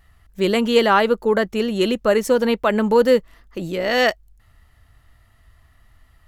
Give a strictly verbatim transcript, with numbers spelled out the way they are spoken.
விலங்கியல் ஆய்வுக்கூடத்தில் எலி பரிசோதனை பண்ணும்போது, ஐய!